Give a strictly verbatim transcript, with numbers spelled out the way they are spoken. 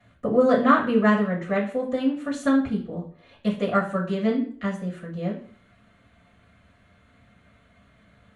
But will it not be rather a dreadful thing for some people if they are forgiven as they forgive?